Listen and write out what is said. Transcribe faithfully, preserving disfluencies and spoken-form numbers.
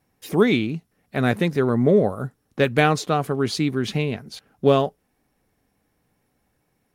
three, and I think there were more, that bounced off a receiver's hands. Well,